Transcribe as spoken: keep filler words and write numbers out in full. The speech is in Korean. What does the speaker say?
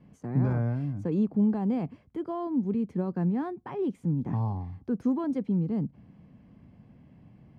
있어요. 네. 그래서 이 공간에 뜨거운 물이 들어가면 빨리 익습니다. 아. 또 두 번째 비밀은